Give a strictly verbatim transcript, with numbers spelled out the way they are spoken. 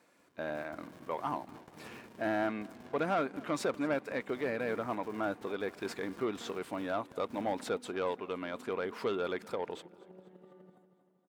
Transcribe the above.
eh, vår arm. Um, och det här konceptet, ni vet E K G, det är ju det här när du mäter elektriska impulser ifrån hjärtat. Normalt sett så gör du det med, jag tror det är sju elektroder